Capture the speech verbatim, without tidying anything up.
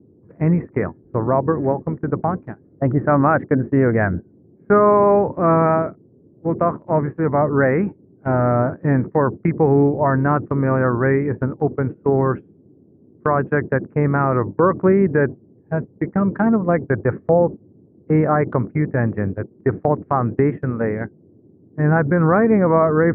any scale. So Robert, welcome to the podcast. Thank you so much. Good to see you again. So uh, we'll talk obviously about Ray. Uh, and for people who are not familiar, Ray is an open source project that came out of Berkeley that has become kind of like the default A I compute engine, the default foundation layer. And I've been writing about Ray